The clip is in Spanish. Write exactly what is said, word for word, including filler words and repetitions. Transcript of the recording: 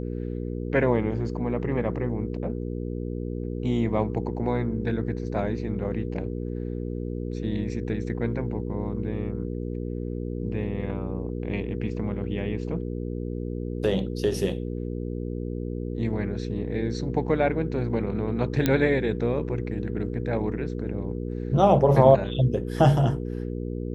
Pero bueno, esa es como la primera pregunta y va un poco como en- de lo que te estaba diciendo ahorita. Si, si te diste cuenta un poco de, de ah, eh, epistemología y esto. Sí, sí, sí. Y bueno, sí, es un poco largo, entonces bueno, no, no te lo leeré todo porque yo creo que te aburres, pero No, por pues favor, nada. adelante.